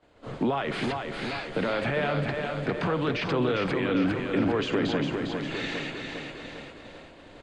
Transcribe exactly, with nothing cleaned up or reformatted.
life, life that I've had the privilege to live in, in horse racing.